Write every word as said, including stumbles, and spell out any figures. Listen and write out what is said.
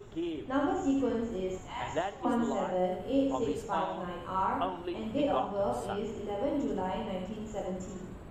Number sequence is X one seven eight six five nine R and date of birth is eleven July nineteen seventy.